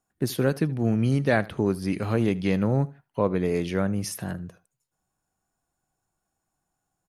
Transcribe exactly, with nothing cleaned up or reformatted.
به صورت بومی در توزیعهای گنو قابل اجرا نیستند.